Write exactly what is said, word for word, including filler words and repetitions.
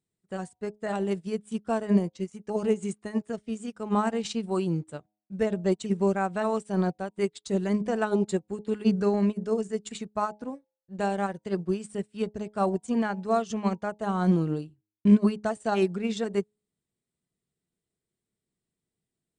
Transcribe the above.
aspecte ale vieții care necesită o rezistență fizică mare și voință. Berbecii vor avea o sănătate excelentă la începutul lui două mii douăzeci și patru, dar ar trebui să fie precauți în a doua jumătate a anului. Nu uita să ai grijă de